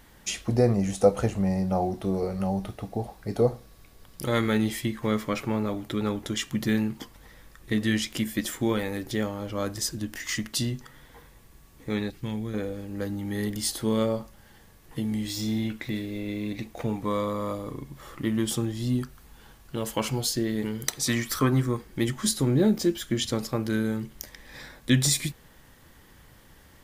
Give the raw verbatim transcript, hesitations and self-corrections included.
Shippuden et juste après je mets Naruto, euh, Naruto tout court. Et toi? Ouais, magnifique, ouais, franchement, Naruto, Naruto Shippuden, les deux, j'ai kiffé de fou, rien à dire, hein. J'ai regardé ça depuis que je suis petit. Et honnêtement, ouais, euh, l'animé, l'histoire, les musiques, les, les combats, les leçons de vie. Non, franchement, c'est c'est du très haut niveau. Mais du coup, ça tombe bien, tu sais, parce que j'étais en train de, de discuter